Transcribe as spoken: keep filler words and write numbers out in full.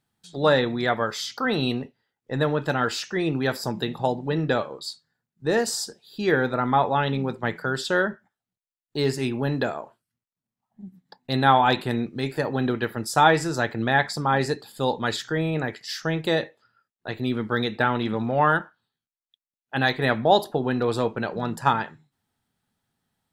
display, we have our screen, and then within our screen, we have something called windows. This here that I'm outlining with my cursor is a window. And now I can make that window different sizes. I can maximize it to fill up my screen. I can shrink it. I can even bring it down even more. And I can have multiple windows open at one time.